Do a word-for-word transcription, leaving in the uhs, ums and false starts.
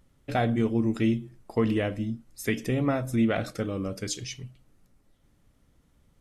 قلبی عروقی، کلیوی، سکته مغزی و اختلالات چشمی